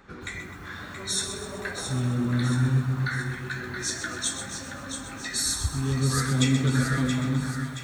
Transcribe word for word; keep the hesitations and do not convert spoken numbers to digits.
Okay. So um, you can visit also this